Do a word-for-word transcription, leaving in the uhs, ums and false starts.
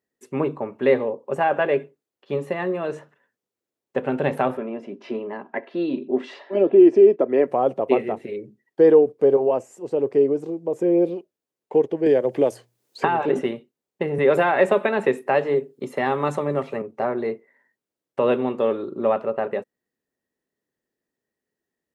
es muy complejo. O sea, dale, quince años de pronto en Estados Unidos y China. Aquí, uff. Bueno, sí, sí, también falta, sí, falta. Sí, sí. Pero, pero vas, o sea, lo que digo es va a ser corto, mediano plazo. ¿Sí ah, dale, sí. Sí, sí, sí. O sea, eso apenas estalle y sea más o menos rentable, todo el mundo lo va a tratar de hacer.